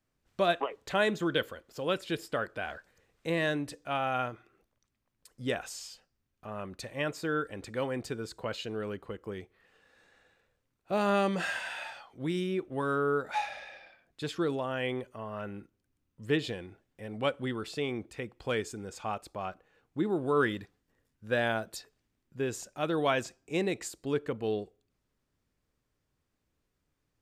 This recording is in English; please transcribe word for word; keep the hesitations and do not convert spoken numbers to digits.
But right. times were different. So let's just start there. And uh, yes, um, to answer and to go into this question really quickly, um, we were just relying on vision and what we were seeing take place in this hotspot. We were worried that this otherwise inexplicable